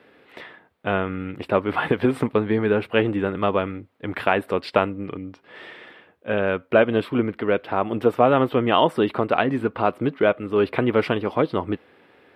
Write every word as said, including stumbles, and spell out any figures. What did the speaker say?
Ähm, ich glaube, wir beide wissen, von wem wir da sprechen, die dann immer beim im Kreis dort standen und äh, Bleib in der Schule mitgerappt haben. Und das war damals bei mir auch so. Ich konnte all diese Parts mitrappen, so. Ich kann die wahrscheinlich auch heute noch mit